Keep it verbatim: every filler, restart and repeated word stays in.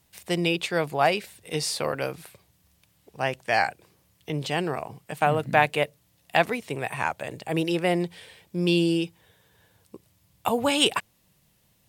the nature of life is sort of like that in general. If I mm-hmm. look back at everything that happened, I mean, even me, oh, wait,